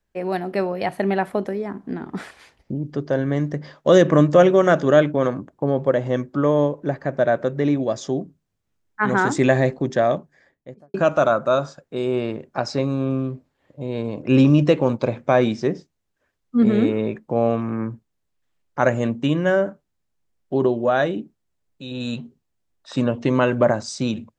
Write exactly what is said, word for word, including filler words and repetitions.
Que bueno, que voy a hacerme la foto ya. No. Sí, totalmente. O de pronto algo natural, bueno, como por ejemplo las cataratas del Iguazú. No sé Ajá. si las has escuchado. Estas Sí. cataratas eh, hacen eh, límite con tres países, Ujú. eh, con Argentina, Uruguay y, si no estoy mal, Brasil.